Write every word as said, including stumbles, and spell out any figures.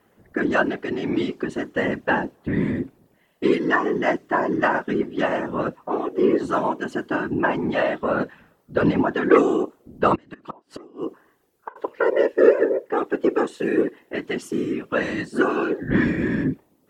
que Yannick Némi, que s'était battu. Il allait à la rivière en disant de cette manière: donnez-moi de l'eau dans mes deux grands seaux. A-t-on jamais vu qu'un petit bossu était si résolu?